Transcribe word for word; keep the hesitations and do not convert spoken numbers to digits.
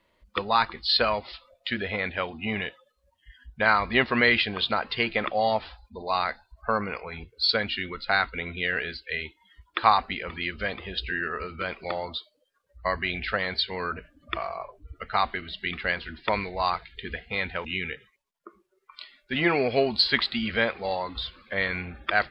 the lock itself to the handheld unit. Now, the information is not taken off the lock permanently. Essentially, what's happening here is a copy of the event history or event logs are being transferred. Uh, a copy of it is being transferred from the lock to the handheld unit. The unit will hold sixty event logs, and after